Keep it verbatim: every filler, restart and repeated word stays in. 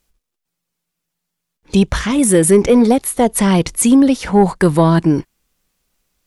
Die Preise sind in letzter Zeit ziemlich hoch geworden.